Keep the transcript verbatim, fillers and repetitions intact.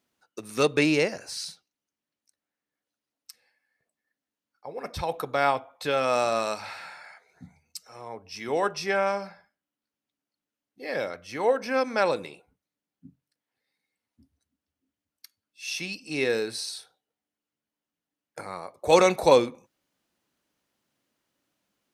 the B S. I want to talk about uh, oh, Giorgia. Yeah, Giorgia Meloni. She is, uh, quote unquote,